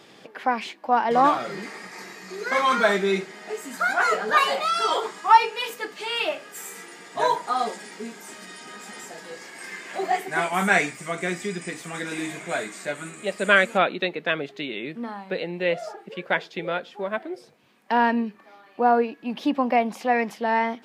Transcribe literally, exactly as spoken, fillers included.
It crashed quite a lot. No. Come on, baby. This is Come great. On, I love baby. It. Oh, I missed the pits. No. Oh, oh, oops. That's not so good. Oh, there's the now, pits. I'm eight. If I go through the pits, am I going to lose a place? Seven? Yes, so Mario Kart, you don't get damaged, do you? No. But in this, if you crash too much, what happens? Um, well, you keep on getting slower and slower.